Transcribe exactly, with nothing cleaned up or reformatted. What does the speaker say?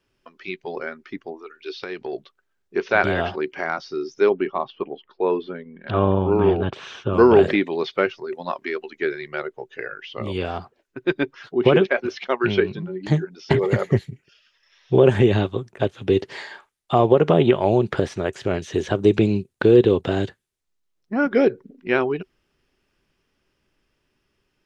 people and people that are disabled. If that yeah. actually passes, there'll be hospitals closing. And oh, rural, man, that's so rural bad. People especially will not be able to get any medical care. So yeah, we what should if, have this conversation mm. in a year to see what happens. What yeah, God forbid. Uh, what about your own personal experiences? Have they been good or bad? Yeah, good. Yeah, we